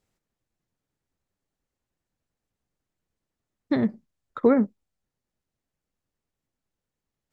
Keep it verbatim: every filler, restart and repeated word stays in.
Hm, cool.